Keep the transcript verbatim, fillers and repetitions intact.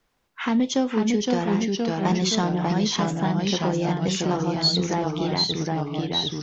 همه جا وجود دارند و نشانه‌هایی هستند که باید اصلاحات صورت گیرد.